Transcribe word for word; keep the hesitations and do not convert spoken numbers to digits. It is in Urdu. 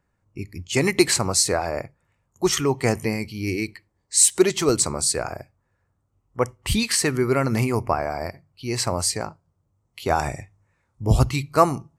ایک جینیٹک سمسیا ہے، کچھ لوگ کہتے ہیں کہ یہ ایک اسپرچول سمسیا ہے، بٹ ٹھیک سے وورن نہیں ہو پایا ہے کہ یہ سمسیا کیا ہے۔ بہت ہی کم